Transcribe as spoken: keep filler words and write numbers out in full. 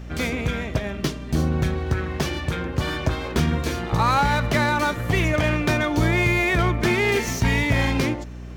I've got a feeling that